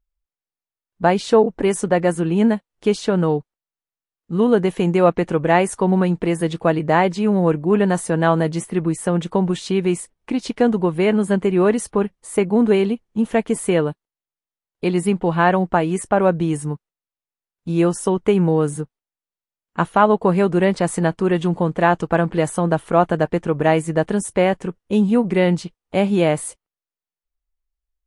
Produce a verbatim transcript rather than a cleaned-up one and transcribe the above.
Baixou o preço da gasolina? Questionou. Lula defendeu a Petrobras como uma empresa de qualidade e um orgulho nacional na distribuição de combustíveis, criticando governos anteriores por, segundo ele, enfraquecê-la. Eles empurraram o país para o abismo. E eu sou teimoso. A fala ocorreu durante a assinatura de um contrato para ampliação da frota da Petrobras e da Transpetro, em Rio Grande, R S